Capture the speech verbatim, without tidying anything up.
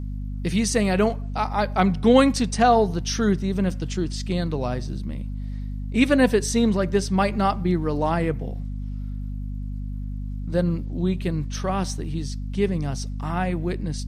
if he's saying, I don't, I, I'm going to tell the truth even if the truth scandalizes me, even if it seems like this might not be reliable, then we can trust that he's giving us eyewitness